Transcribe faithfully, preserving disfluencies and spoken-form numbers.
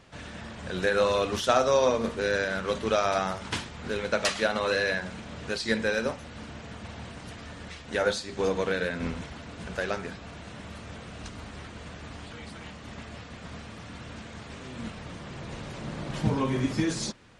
El dedo lusado, eh, rotura del metacarpiano de, del siguiente dedo. Y a ver si puedo correr en, en Tailandia. Por lo que dices,